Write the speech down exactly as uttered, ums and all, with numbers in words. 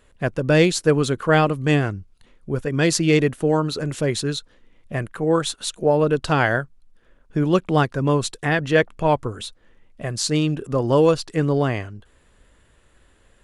At the base there was a crowd of men, with emaciated forms and faces, and coarse, squalid attire, who looked like the most abject paupers, and seemed the lowest in the land.